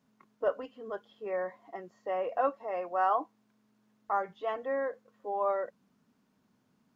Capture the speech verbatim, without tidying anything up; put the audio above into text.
But we can look here and say, okay, well, our gender for